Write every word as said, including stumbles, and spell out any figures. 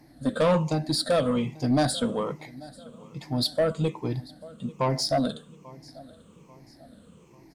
They called that discovery the masterwork. It was part liquid and part solid.